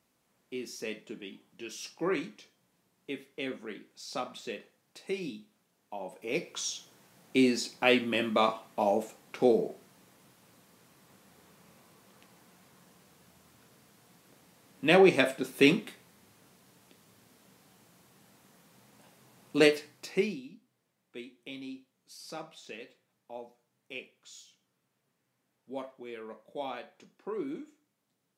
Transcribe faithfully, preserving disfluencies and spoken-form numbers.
is said to be discrete if every subset T of X is a member of Tor. Now we have to think. Let T be any subset of X. What we're required to prove